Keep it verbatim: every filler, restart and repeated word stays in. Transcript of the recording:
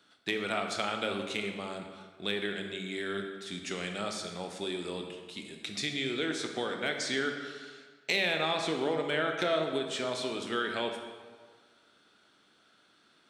David Hobbs Honda, who came on later in the year to join us, and hopefully they'll keep, continue their support next year. And also Road America, which also was very helpful